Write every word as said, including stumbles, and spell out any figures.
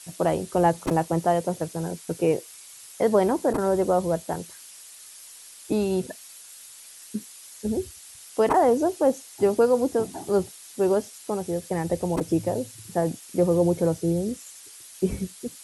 por ahí con la, con la cuenta de otras personas, porque es bueno, pero no lo llego a jugar tanto. Y ujú, fuera de eso, pues yo juego muchos los juegos conocidos generalmente como de chicas. O sea, yo juego mucho los Sims.